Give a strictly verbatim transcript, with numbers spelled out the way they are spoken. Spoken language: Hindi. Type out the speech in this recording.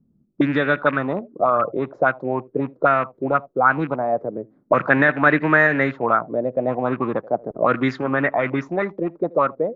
तीन जगह का मैंने अ, एक साथ वो ट्रिप का पूरा प्लान ही बनाया था मैं। और कन्याकुमारी को मैं नहीं छोड़ा, मैंने कन्याकुमारी को भी रखा था। और बीच में मैंने एडिशनल ट्रिप के तौर पे